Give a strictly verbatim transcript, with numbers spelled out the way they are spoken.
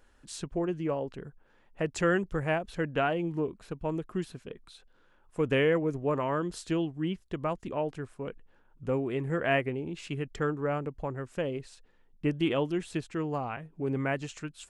supported the altar, had turned perhaps her dying looks upon the crucifix, for there, with one arm still wreathed about the altar foot, though in her agony she had turned round upon her face, did the elder sister lie when the magistrates